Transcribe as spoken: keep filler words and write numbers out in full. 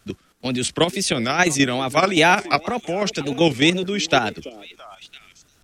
onde os profissionais irão avaliar a proposta do governo do estado.